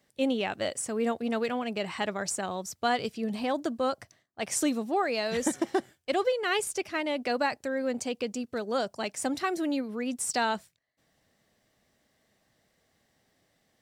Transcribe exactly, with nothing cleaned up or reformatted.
any of it. So we don't, you know, we don't want to get ahead of ourselves. But if you inhaled the book like a sleeve of Oreos, it'll be nice to kind of go back through and take a deeper look. Like sometimes when you read stuff,